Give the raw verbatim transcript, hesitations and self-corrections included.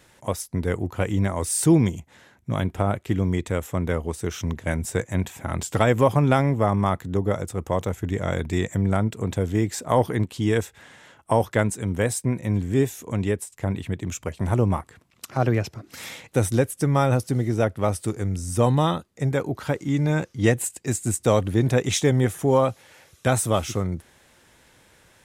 Osten der Ukraine aus Sumy, nur ein paar Kilometer von der russischen Grenze entfernt. Drei Wochen lang war Mark Dugger als Reporter für die A R D im Land unterwegs, auch in Kiew, auch ganz im Westen, in Lviv. Und jetzt kann ich mit ihm sprechen. Hallo Mark. Hallo Jasper. Das letzte Mal, hast du mir gesagt, warst du im Sommer in der Ukraine. Jetzt ist es dort Winter. Ich stelle mir vor, das war schon